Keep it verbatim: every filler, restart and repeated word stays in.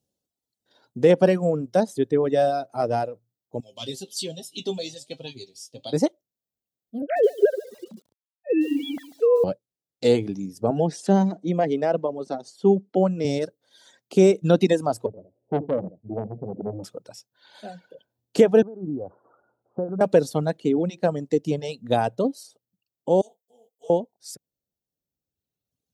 De preguntas, yo te voy a, a dar como varias opciones y tú me dices qué prefieres. ¿Te parece? Eglis, vamos a imaginar, vamos a suponer que no tienes mascotas. Digamos que no tienes mascotas. Ok. ¿Qué preferirías? ¿Ser una persona que únicamente tiene gatos o, o